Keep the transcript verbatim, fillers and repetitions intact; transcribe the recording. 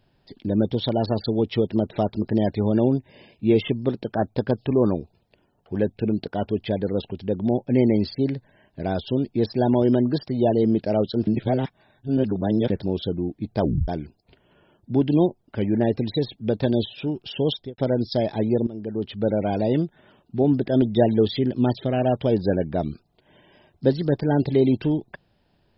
ለመቶ ሰላሳ ሰዎች ሕይወት መጥፋት ምክንያት የሆነውን የሽብር ጥቃት ተከትሎ ነው። ሁለቱንም ጥቃቶች ያደረስኩት ደግሞ እኔ ነኝ ሲል ራሱን የእስላማዊ መንግሥት እያለ የሚጠራው ጽንፍ እንዲፈላ እነዱ ማኘት መውሰዱ ይታወቃል። ቡድኑ ከዩናይትድ ስቴትስ በተነሱ ሦስት የፈረንሳይ አየር መንገዶች በረራ ላይም ቦምብ ጠምጃለሁ ሲል ማስፈራራቱ አይዘነጋም። በዚህ በትላንት ሌሊቱ